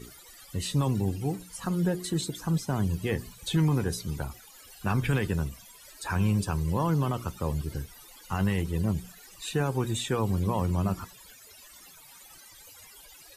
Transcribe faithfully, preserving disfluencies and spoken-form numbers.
신혼부부 삼백칠십삼 쌍에게 질문을 했습니다. 남편에게는 장인 장모와 얼마나 가까운지를, 아내에게는 시아버지 시어머니와 얼마나 가까운지를